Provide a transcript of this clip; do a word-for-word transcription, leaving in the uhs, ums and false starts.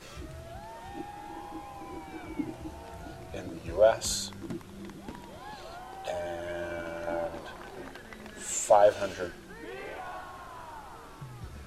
in the U S and five hundred